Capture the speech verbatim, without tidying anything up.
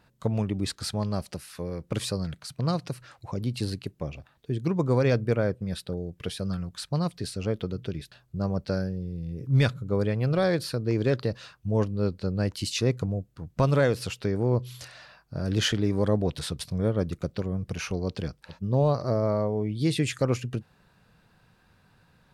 кому-либо из космонавтов, профессиональных космонавтов, уходить из экипажа. То есть, грубо говоря, отбирают место у профессионального космонавта и сажают туда туриста. Нам это, мягко говоря, не нравится, да и вряд ли можно найти человека, кому понравится, что его лишили его работы, собственно говоря, ради которой он пришел в отряд. Но э, есть очень хороший